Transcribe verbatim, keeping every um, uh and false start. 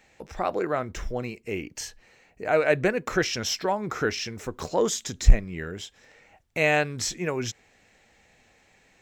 probably around twenty-eight. I, I'd been a Christian, a strong Christian, for close to ten years, and, you know, it was